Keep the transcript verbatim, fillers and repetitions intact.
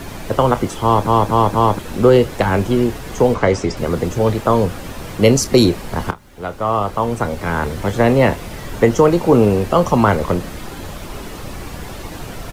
ก็ต้องรับผิดชอบพ่อพ่อพ่อด้วยการที่ช่วงไครซิสเนี่ยมันเป็นช่วงที่ต้องเน้นสปีดนะครับแล้วก็ต้องสั่งการเพราะฉะนั้นเนี่ยเป็นช่วงที่คุณต้องคอมมานด์กับคน